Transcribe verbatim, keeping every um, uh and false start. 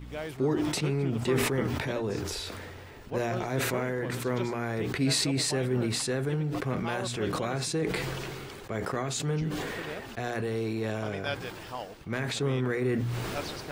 fourteen different pellets that I fired from my P C seventy-seven Pumpmaster Classic by Crossman at a uh, maximum rated